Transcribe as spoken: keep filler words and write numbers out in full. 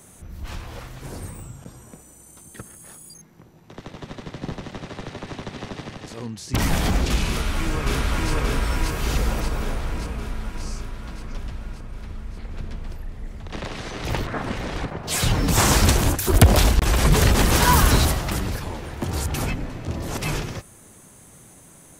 Zone C.